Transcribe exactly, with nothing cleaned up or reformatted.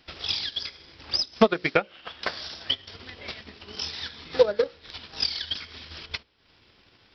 No te pica. Bueno.